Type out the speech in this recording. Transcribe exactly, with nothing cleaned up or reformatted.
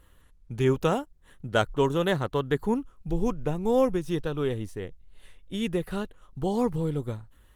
দেউতা, ডাক্তৰজনে হাতত দেখোন বহুত ডাঙৰ বেজী এটা লৈ আহিছে। ই দেখাত বৰ ভয়লগা।